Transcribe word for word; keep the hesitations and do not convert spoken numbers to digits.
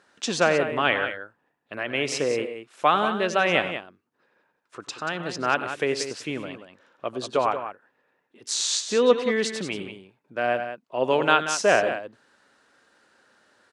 much as I admire, and I may say, fond as I am, for time has not effaced the feeling of his daughter, it still appears to me that, although not said,